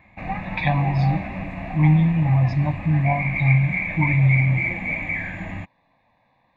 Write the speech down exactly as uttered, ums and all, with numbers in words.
The Camels' winning was nothing more than touring.